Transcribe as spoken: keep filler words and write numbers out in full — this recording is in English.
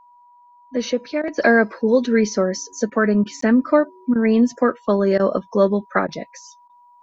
The shipyards are a pooled resource supporting Sembcorp Marine's portfolio of global projects.